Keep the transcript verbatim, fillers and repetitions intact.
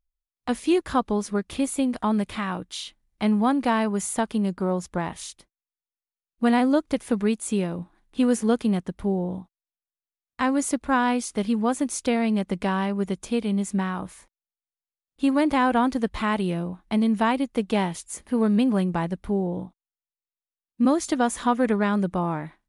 A few couples were kissing on the couch, and one guy was sucking a girl's breast. When I looked at Fabrizio, he was looking at the pool. I was surprised that he wasn't staring at the guy with a tit in his mouth. He went out onto the patio and invited the guests who were mingling by the pool. Most of us hovered around the bar,